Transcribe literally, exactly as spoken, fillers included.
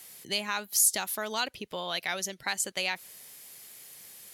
They have stuff for a lot of people. Like I was impressed that they actually